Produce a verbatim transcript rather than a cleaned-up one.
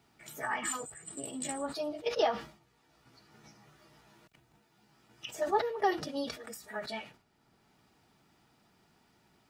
So I hope you enjoy watching the video. So what I'm going to need for this project